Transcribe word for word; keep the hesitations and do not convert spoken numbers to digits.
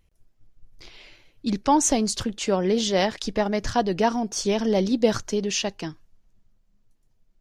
Il pense à une structure légère qui permettra de garantir la liberté de chacun.